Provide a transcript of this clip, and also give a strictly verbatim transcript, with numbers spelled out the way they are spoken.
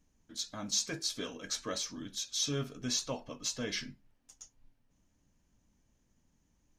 and Stittsville express routes serve this stop at the station.